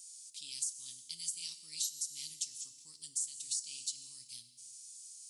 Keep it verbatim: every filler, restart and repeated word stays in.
P S one and as the operations manager for Portland Center Stage in Oregon.